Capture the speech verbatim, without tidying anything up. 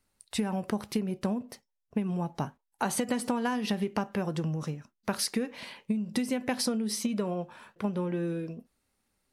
Tu as emporté mes tantes, mais moi pas. À cet instant-là, j'avais pas peur de mourir. Parce que une deuxième personne aussi, dans, pendant le,